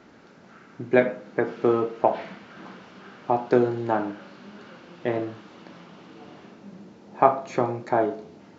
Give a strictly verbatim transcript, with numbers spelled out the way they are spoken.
Black Pepper Pork Butter Naan and Har Cheong Gai